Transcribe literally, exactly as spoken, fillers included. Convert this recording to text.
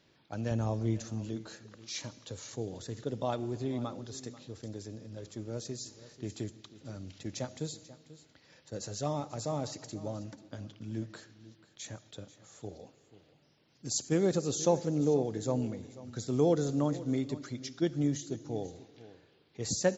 And then I'll read from Luke chapter four. So if you've got a Bible with you, you might want to stick your fingers in, in those two verses, these two um, two chapters. So it's Isaiah, Isaiah sixty-one and Luke chapter four. The Spirit of the Sovereign Lord is on me, because the Lord has anointed me to preach good news to the poor. He has sent